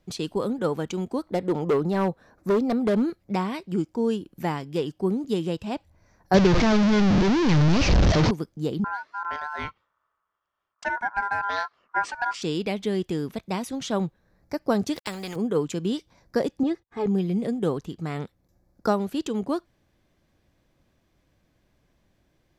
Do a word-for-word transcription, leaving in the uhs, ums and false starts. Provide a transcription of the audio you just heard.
sĩ của Ấn Độ và Trung Quốc đã đụng độ nhau với nắm đấm, đá, dùi cui và gậy quấn dây gai thép ở độ cao hơn bốn nghìn mét ở khu vực dãy. Sĩ đã rơi từ vách đá xuống sông. Các quan chức an ninh Ấn Độ cho biết có ít nhất hai mươi lính Ấn Độ thiệt mạng. Còn phía Trung Quốc,